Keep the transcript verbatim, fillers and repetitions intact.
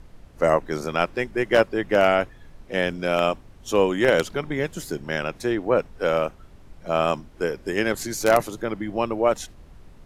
Falcons, and I think they got their guy. And uh, so, yeah, it's going to be interesting, man. I tell you what, uh, um, the, the N F C South is going to be one to watch